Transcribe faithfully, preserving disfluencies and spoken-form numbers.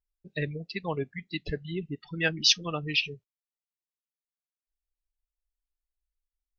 est montée dans le but d'établir les premières missions dans la région.